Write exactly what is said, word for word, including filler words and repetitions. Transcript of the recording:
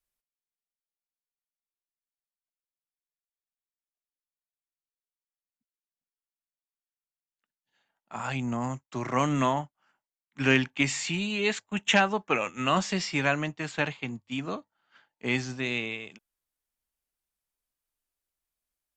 Ay, no, turrón no. Lo el que sí he escuchado, pero no sé si realmente es argentino, es de